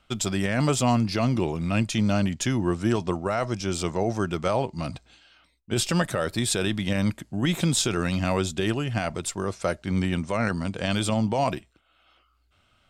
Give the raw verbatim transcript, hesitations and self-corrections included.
to the Amazon jungle in nineteen ninety-two revealed the ravages of overdevelopment, Mister McCarthy said he began reconsidering how his daily habits were affecting the environment and his own body.